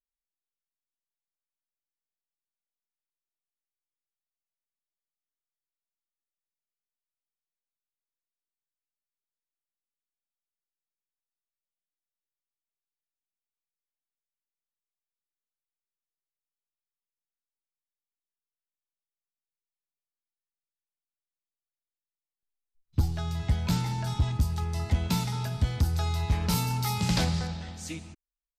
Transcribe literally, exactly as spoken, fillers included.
Si